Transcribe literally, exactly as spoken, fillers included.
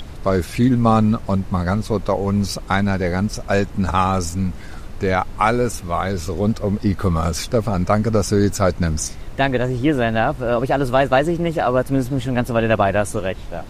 bei Vielmann und mal ganz unter uns einer der ganz alten Hasen, der alles weiß rund um E-Commerce. Stefan, danke, dass du dir die Zeit nimmst. Danke, dass ich hier sein darf. Ob ich alles weiß, weiß ich nicht, aber zumindest bin ich schon eine ganze Weile dabei, da hast du recht. Ja.